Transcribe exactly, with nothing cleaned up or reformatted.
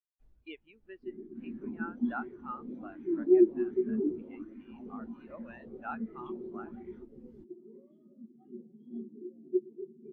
If you visit patreon.com slash TrekMS, that's P-A-T-R-E-O-N dot com slash